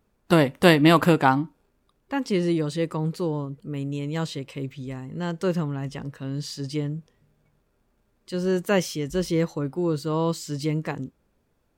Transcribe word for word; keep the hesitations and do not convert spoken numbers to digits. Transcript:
对对，没有课纲。但其实有些工作每年要写 K P I， 那对他们来讲可能时间就是在写这些回顾的时候时间感